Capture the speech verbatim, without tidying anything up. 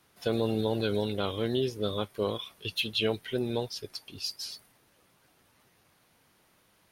Cet amendement demande la remise d'un rapport étudiant pleinement cette piste.